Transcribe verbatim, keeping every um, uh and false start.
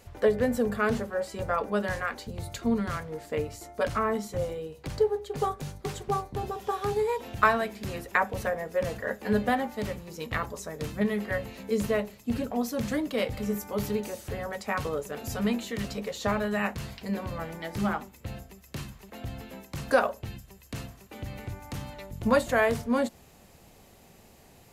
There's been some controversy about whether or not to use toner on your face, but I say, do what you want, what you want with my body. I like to use apple cider vinegar, and the benefit of using apple cider vinegar is that you can also drink it because it's supposed to be good for your metabolism, so make sure to take a shot of that in the morning as well. Go! Moisturize, moisturize.